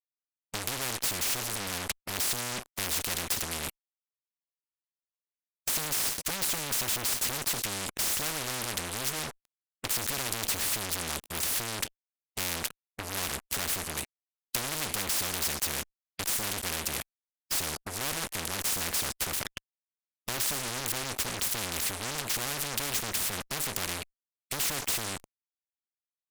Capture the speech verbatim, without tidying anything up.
Move over to further them out and fall as you get into the right. Since brainstorming sessions tend to be slightly longer than usual, it's a good idea to fill them up with food and water, preferably. Don't even bring sodas into it. It's not a good idea. So water and white snacks are perfect. Also, one very important thing, if you want to drive engagement from everybody, be sure to